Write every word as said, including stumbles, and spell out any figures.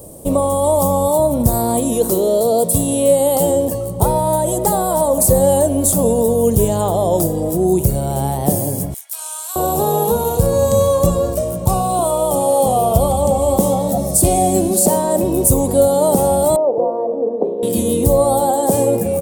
梦奈何天，爱到深处了无缘。哦哦，千山阻隔万里远，